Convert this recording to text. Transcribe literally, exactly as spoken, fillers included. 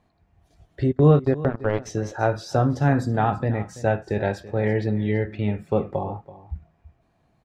People of different races have sometimes not been accepted as players in European football.